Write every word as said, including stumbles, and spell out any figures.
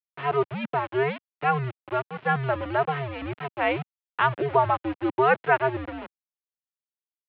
भारतनि बागै गावनि खुगाखौ जानला मोनला बाहायनायनि थाखाय आं अबामाखौ जोबोद रागा जोंदोंमोन।